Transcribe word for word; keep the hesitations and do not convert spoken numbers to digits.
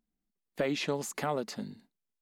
Facial skeleton.